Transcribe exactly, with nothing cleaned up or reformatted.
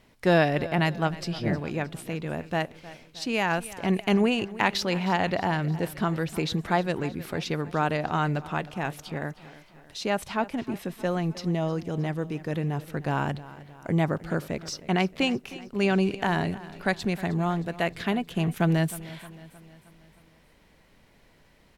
Good, and I'd love to hear what you have to say to it. But she asked, and, and we actually had um, this conversation privately before she ever brought it on the podcast here. She asked, how can it be fulfilling to know you'll never be good enough for God or never perfect? And I think, Leonie, uh, correct me if I'm wrong, but that kind of came from this